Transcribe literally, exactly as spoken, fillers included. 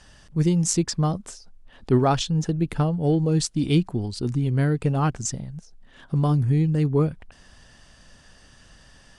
Within six months, the Russians had become almost the equals of the American artisans among whom they worked.